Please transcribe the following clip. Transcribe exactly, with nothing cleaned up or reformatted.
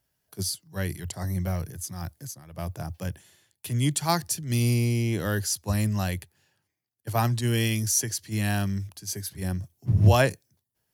because, right, you're talking about it's not it's not about that. But can you talk to me or explain, like, if I'm doing six p.m. to six p.m., what